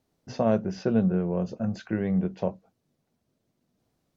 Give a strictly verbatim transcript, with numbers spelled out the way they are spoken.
Inside the cylinder was unscrewing the top.